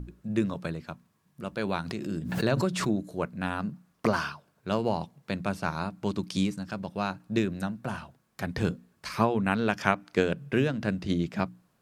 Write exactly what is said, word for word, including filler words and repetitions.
ดึงออกไปเลยครับแล้วไปวางที่อื่นแล้วก็ชูขวดน้ำเปล่าแล้วบอกเป็นภาษาโปรตุเกสนะครับบอกว่าดื่มน้ำเปล่ากันเถอะเท่านั้นล่ะครับเกิดเรื่องทันทีครับ